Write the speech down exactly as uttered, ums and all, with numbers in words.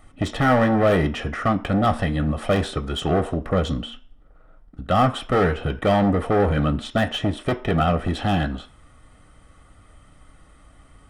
His towering rage had shrunk to nothing in the face of this awful presence. The dark spirit had gone before him and snatched his victim out of his hands.